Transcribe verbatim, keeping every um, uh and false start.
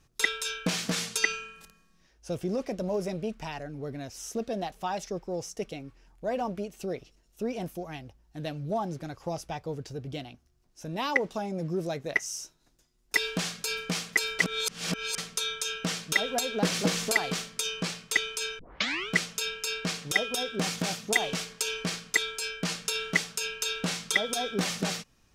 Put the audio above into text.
So if you look at the Mozambique pattern, we're going to slip in that five-stroke roll sticking right on beat three, three and four end, and then one's going to cross back over to the beginning. So now we're playing the groove like this. Right, right, left, left, right. Right, right, left, left, right. Right, right, left, left.